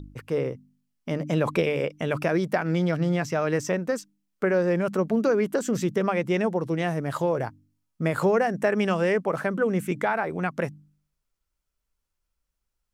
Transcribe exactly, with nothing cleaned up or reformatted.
es que en, en, los que, en los que habitan niños, niñas y adolescentes, pero desde nuestro punto de vista es un sistema que tiene oportunidades de mejora. Mejora en términos de, por ejemplo, unificar algunas prestaciones